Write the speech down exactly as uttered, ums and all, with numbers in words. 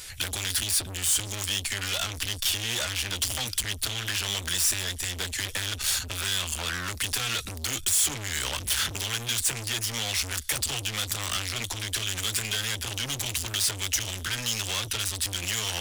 La conductrice du second véhicule impliqué, âgée de trente-huit ans, légèrement blessée, a été évacuée, elle, vers l'hôpital de Saumur. Dans la nuit de samedi à dimanche, vers quatre heures du matin, un jeune conducteur d'une vingtaine d'années a perdu le contrôle de sa voiture en pleine ligne droite à la sortie de Niort.